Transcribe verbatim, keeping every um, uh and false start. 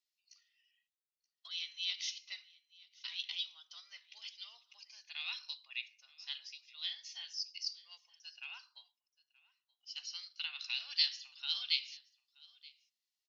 Hoy en día existen, hay, hay un montón de pues, nuevos puestos de trabajo por esto. O sea, los influencers es un nuevo puesto de trabajo. O sea, son trabajadoras, trabajadores.